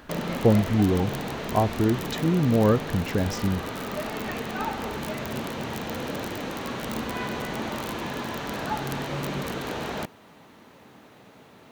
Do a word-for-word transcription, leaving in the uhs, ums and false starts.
Von Bülow offered two more contrasting